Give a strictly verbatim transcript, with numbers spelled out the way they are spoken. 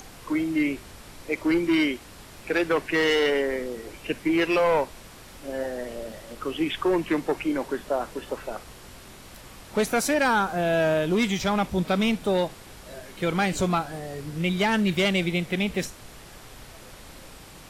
quindi, e quindi credo che, che Pirlo eh, così sconti un pochino questa, questo fatto. Questa sera eh, Luigi c'è un appuntamento eh, che ormai insomma eh, negli anni viene evidentemente